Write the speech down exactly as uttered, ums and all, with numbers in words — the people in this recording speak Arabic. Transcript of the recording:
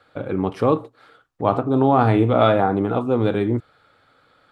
الماتشات. واعتقد ان هو هيبقى يعني من افضل المدربين